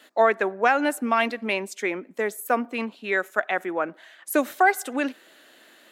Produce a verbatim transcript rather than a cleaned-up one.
or the wellness-minded mainstream, there's something here for everyone. So first, we'll